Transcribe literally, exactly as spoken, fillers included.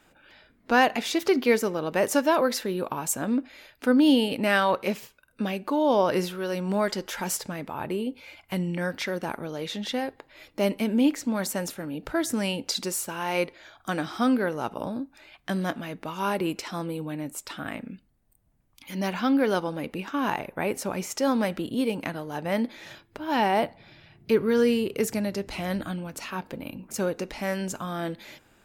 But I've shifted gears a little bit. So if that works for you, awesome. For me now, if my goal is really more to trust my body and nurture that relationship, then it makes more sense for me personally to decide on a hunger level and let my body tell me when it's time. And that hunger level might be high, right? So I still might be eating at eleven, but it really is going to depend on what's happening. So it depends on